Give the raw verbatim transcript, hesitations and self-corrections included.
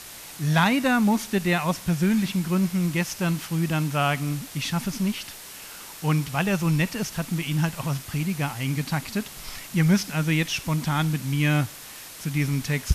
Leider musste der aus persönlichen Gründen gestern früh dann sagen, ich schaffe es nicht. Und weil er so nett ist, hatten wir ihn halt auch als Prediger eingetaktet. Ihr müsst also jetzt spontan mit mir zu diesem Text